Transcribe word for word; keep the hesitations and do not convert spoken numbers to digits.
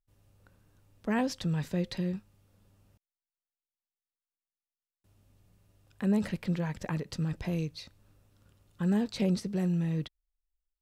Browse to my photo, and then click and drag to add it to my page. I'll now change the blend mode